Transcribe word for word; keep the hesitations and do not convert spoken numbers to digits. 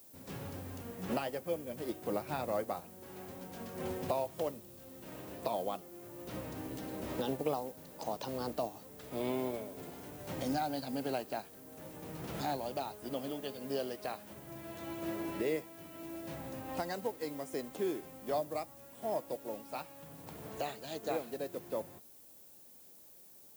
นายจะเพิ่มเงินให้อีกคนละห้าร้อยบาทต่อคนต่อวันงั้นพวกเราขอทำงานต่ออืมไอ้งานไม่ทำไม่เป็นไรจ้ะห้าร้อยบาทซื้อนมให้ลูกได้ทั้งเดือนเลยจ้ะดีถ้างั้นพวกเองมาเซ็นชื่อยอมรับข้อตกลงซะได้ได้จ้ะเรื่องจะได้จบจบ